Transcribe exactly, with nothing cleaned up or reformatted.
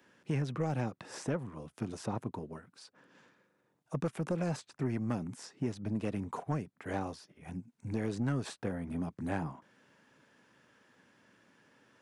He has brought out several philosophical works. But for the last three months he has been getting quite drowsy, and there is no stirring him up now.